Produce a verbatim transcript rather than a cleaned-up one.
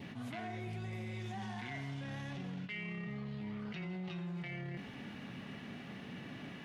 vaguely laughing.